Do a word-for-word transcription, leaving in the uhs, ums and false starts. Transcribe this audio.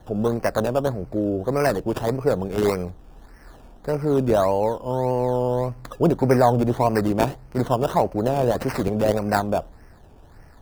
ของมึงแต่ตอนนี้มันเป็นของกูก็ไม่เป็นไรเดี๋ยวกูใช้เพื่อมึงเองก็คือเดี๋ยวเออเดี๋ยวกูไปลองยูนิฟอร์มเลยดีไหมยูนิฟอร์มก็เข้ากูแน่เลยชุดสีแดงๆดำๆแบบ